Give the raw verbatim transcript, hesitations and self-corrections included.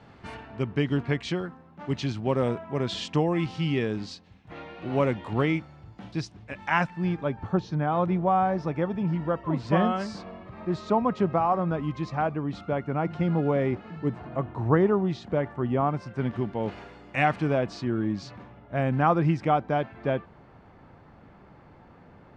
the bigger picture, which is what a what a story he is, what a great just athlete, like personality-wise, like everything he represents. There's so much about him that you just had to respect, and I came away with a greater respect for Giannis Antetokounmpo after that series. And now that he's got that that